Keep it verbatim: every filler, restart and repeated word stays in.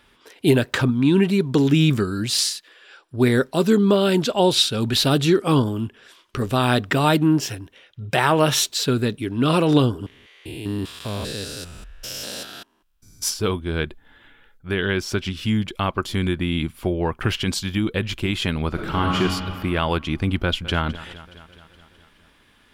in a community of believers where other minds also, besides your own, provide guidance and ballast so that you're not alone. So good. There is such a huge opportunity for Christians to do education with a conscious theology. Thank you, Pastor John.